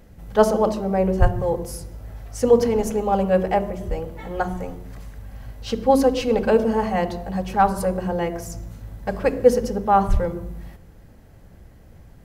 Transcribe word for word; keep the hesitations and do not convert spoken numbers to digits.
doesn't want to remain with her thoughts, simultaneously mulling over everything and nothing. She pulls her tunic over her head and her trousers over her legs. A quick visit to the bathroom,